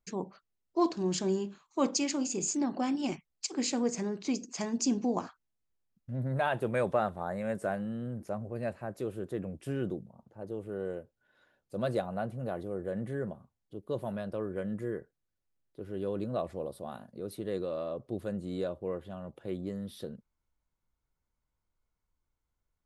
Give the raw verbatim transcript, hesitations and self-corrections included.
受不同的声音，或者接受一些新的观念，这个社会才能最才能进步啊。嗯，那就没有办法，因为咱咱国家它就是这种制度嘛，它就是怎么讲，难听点儿就是人治嘛，就各方面都是人治，就是由领导说了算，尤其这个不分级啊，或者像是配音审